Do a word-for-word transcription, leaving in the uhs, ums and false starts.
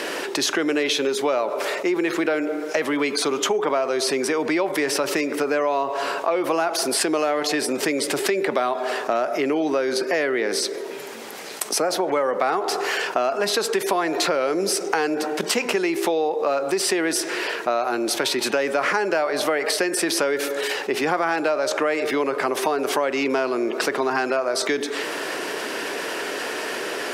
discrimination as well. Even if we don't every week sort of talk about those things, it will be obvious, I think, that there are overlaps and similarities and things to think about uh, in all those areas. So that's what we're about. Uh, let's just define terms, and particularly for uh, this series, uh, and especially today, the handout is very extensive, so if, if you have a handout, that's great. If you want to kind of find the Friday email and click on the handout, that's good.